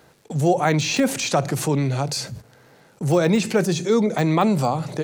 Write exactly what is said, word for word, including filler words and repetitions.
wo ein Shift stattgefunden hat, wo er nicht plötzlich irgendein Mann war, der